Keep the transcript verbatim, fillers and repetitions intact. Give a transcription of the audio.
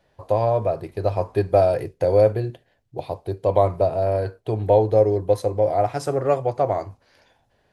حطها بعد كده، حطيت بقى التوابل، وحطيت طبعا بقى التوم باودر والبصل باودر على حسب الرغبة طبعا.